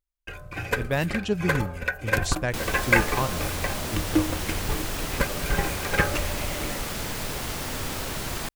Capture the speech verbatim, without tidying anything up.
Advantage of the Union in respect to economy and government.